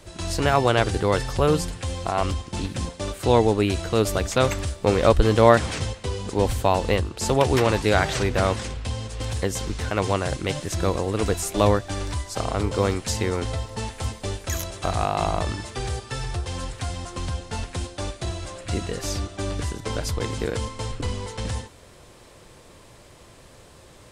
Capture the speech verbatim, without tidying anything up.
So now whenever the door is closed, um, the floor will be closed like so. When we open the door, it will fall in. So what we want to do actually though, is we kind of want to make this go a little bit slower. So I'm going to um, do this. This is the best way to do it.